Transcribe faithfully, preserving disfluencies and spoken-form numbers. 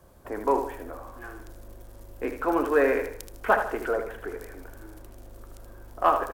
in books, you know. No. It comes with practical experience. Mm. Oh,